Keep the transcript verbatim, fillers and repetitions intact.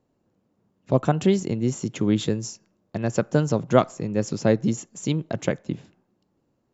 for countries in these situations an acceptance of drugs in their societies seem attractive